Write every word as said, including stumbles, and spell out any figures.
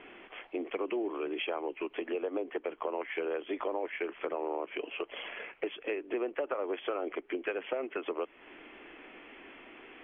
introdurre, diciamo, tutti gli elementi per conoscere, riconoscere il fenomeno mafioso. È, è diventata la questione anche più interessante, soprattutto